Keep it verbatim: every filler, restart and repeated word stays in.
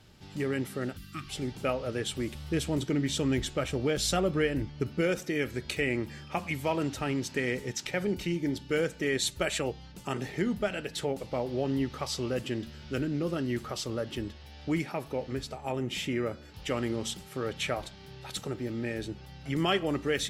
You're in for an absolute belter this week. This one's going to be something special. We're celebrating the birthday of the king. Happy Valentine's Day. It's Kevin Keegan's birthday special. And who better to talk about one Newcastle legend than another Newcastle legend? We have got Mister Alan Shearer joining us for a chat. That's going to be amazing. You might want to brace